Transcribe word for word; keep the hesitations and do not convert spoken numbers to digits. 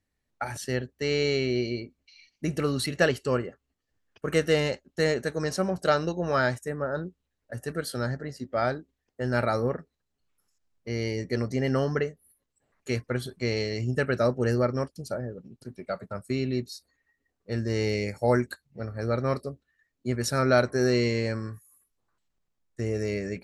hacerte, de introducirte a la historia. Porque te, te, te comienza mostrando como a este man, a este personaje principal, el narrador, eh, que no tiene nombre, que es, perso- que es interpretado por Edward Norton, ¿sabes? Edward Norton, de Capitán Phillips, el de Hulk, bueno, Edward Norton, y empiezan a hablarte de, mm, de, de, de